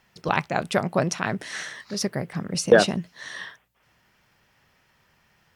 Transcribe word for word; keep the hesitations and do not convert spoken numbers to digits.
blacked out drunk one time. It was a great conversation. Yeah.